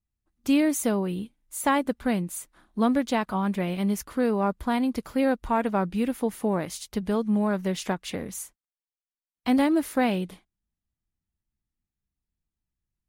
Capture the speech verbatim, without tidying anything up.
Dear Zoe, sighed the prince, lumberjack Andre and his crew are planning to clear a part of our beautiful forest to build more of their structures. And I'm afraid.